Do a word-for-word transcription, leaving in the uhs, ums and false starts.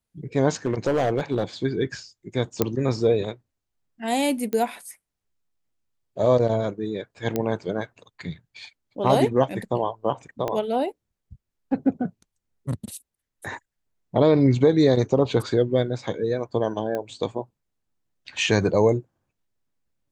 انت ماسك اللي مطلع الرحله في سبيس اكس، انت هتسردنا ازاي يعني؟ عادي براحتي. اه ده دي هرمونات بنات، اوكي. عادي والله براحتك انت كده- طبعا، براحتك طبعا. والله. انا بالنسبه لي يعني ثلاث شخصيات بقى، الناس حقيقيه، انا طالع معايا مصطفى الشاهد الاول،